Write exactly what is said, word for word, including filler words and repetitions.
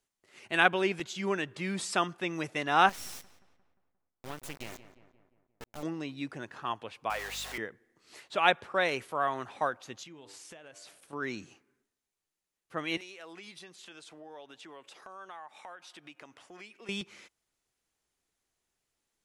And I believe that you want to do something within us, once again, that only you can accomplish by your Spirit. So I pray for our own hearts that you will set us free from any allegiance to this world, that you will turn our hearts to be completely